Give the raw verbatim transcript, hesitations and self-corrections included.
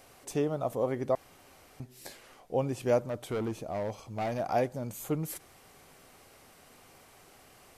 Themen, auf eure Gedanken. Und ich werde natürlich auch meine eigenen fünf